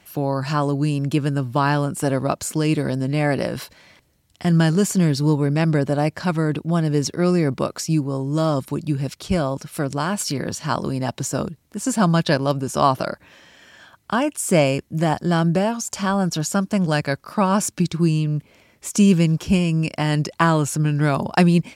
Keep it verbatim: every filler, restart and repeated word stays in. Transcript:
for Halloween, given the violence that erupts later in the narrative. And my listeners will remember that I covered one of his earlier books, You Will Love What You Have Killed, for last year's Halloween episode. This is how much I love this author. I'd say that Lambert's talents are something like a cross between Stephen King and Alice Munro. I mean,